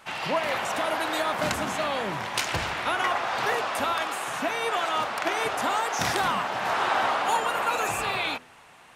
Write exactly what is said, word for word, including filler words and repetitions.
Graves got it in the offensive zone. On a big-time save on a big-time shot.